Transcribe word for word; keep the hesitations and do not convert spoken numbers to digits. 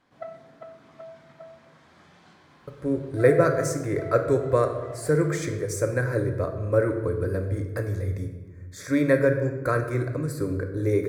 ꯄꯨ ꯂꯩꯕꯥꯛ ꯑꯁꯤꯒꯤ ꯑꯇꯣꯞꯄ ꯁꯔꯨꯛꯁꯤꯡꯒ ꯁꯝꯅꯍꯜꯂꯤꯕ ꯃꯔꯨꯑꯣꯏꯕ ꯂꯝꯕꯤ ꯑꯅꯤ ꯂꯩꯔꯤ꯫ ꯁ꯭ꯔꯤꯅꯒꯔꯕꯨ ꯀꯥꯔꯒꯤꯜ ꯑꯃꯁꯨꯡ ꯂꯦꯍ